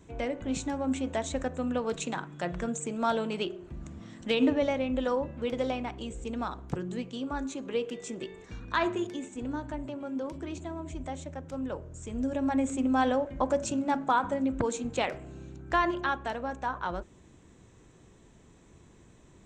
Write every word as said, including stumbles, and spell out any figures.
Director Krishna Vamsi దర్శకత్వంలో వచ్చిన ఖడ్గం సినిమాలోనిది. రెండు వేల రెండులో విడుదలైన ఈ సినిమా పృథ్వీకి మంచి బ్రేక్ ఇచ్చింది. అయితే ఈ సినిమా కంటే ముందు కృష్ణవంశీ దర్శకత్వంలో సింధూరం అనే సినిమాలో ఒక చిన్న పాత్రని పోషించాడు. కానీ ఆ తర్వాత అవ